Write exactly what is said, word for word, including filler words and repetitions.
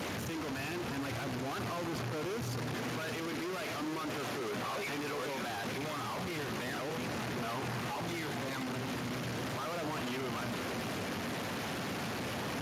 single man, and like I want all this produce, but it would be like a month of food, and it'll go bad. You want? I'll be your family. No, I'll be your family. Why would I want you in my family?